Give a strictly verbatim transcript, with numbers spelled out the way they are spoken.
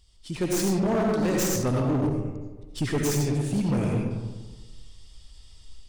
He had seen more at least than a woman. He had seen a female.